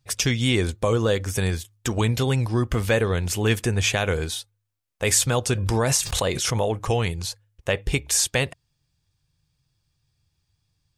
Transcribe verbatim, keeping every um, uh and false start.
next two years, Bowlegs and his dwindling group of veterans lived in the shadows. They smelted breastplates from old coins. They picked spent